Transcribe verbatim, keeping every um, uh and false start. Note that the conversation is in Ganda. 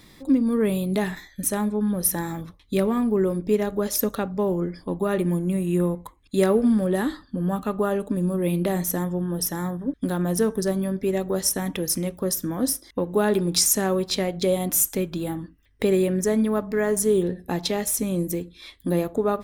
kumi mu lwenda nsanvu mu musanvu yawangula omupiira gwa Soccer Bowl ogwali mu New York. Yawummula mu mwaka gwa lukumi mu lwenda nsanvu mu musanvu ng'amaze okuzannya omupiira gwa Santos ne Cosmos ogwali mu kisaawe kya Giant Stadium. Pele ye muzannyi wa Brazil akyasinze nga yakuba